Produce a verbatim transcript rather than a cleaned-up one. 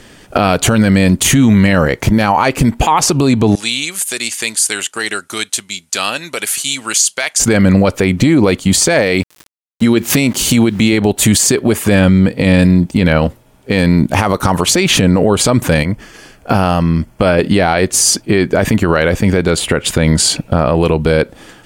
uh, turn them in to Merrick. Now, I can possibly believe that he thinks there's greater good to be done, but if he respects them and what they do, like you say, you would think he would be able to sit with them and, you know, and have a conversation or something. Um, but yeah, it's, it, I think you're right. I think that does stretch things uh, a little bit.